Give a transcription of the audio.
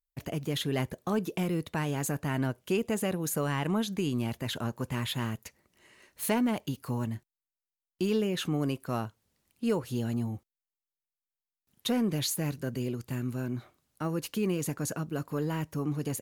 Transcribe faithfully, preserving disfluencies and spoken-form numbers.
Egyesület Adj erőt pályázatának kétezer-huszonhármas díjnyertes alkotását. Feme ikon. Illés Mónika, Jóhi anyu. Csendes szerda délután van. Ahogy kinézek az ablakon, látom, hogy az